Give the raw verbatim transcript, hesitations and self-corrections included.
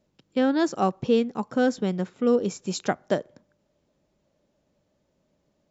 illness or pain occurs when the flow is disrupted